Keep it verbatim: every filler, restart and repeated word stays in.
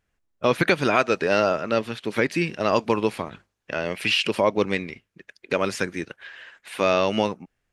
هو الفكرة في العدد، يعني أنا أنا في دفعتي أنا أكبر دفعة، يعني مفيش دفعة أكبر مني، الجامعة لسه جديدة. فهم